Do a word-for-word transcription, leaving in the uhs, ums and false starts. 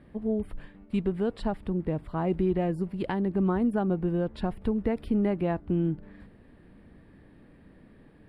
Ruf, die Bewirtschaftung der Freibäder sowie eine gemeinsame Bewirtschaftung der Kindergärten.